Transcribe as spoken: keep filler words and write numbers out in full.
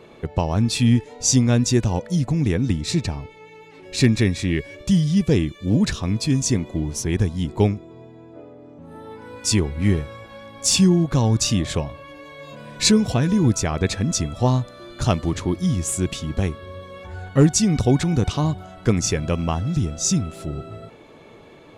宝安区新安街道义工联理事长，深圳市第一位无偿捐献骨髓的义工。九月，秋高气爽，身怀六甲的陈锦花看不出一丝疲惫，而镜头中的她更显得满脸幸福。